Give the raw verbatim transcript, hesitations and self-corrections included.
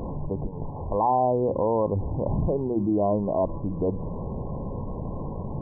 fly, or maybe I'm actually dead.